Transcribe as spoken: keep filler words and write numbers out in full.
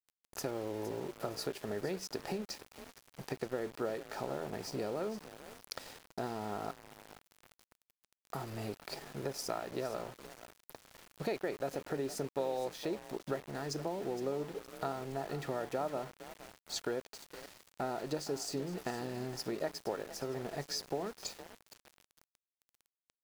So I'll switch from erase to paint. I'll pick a very bright color, a nice yellow. Uh, I'll make this side yellow. Okay, great. That's a pretty simple shape, recognizable. We'll load um, that into our Java script uh, just as soon as we export it. So we're going to export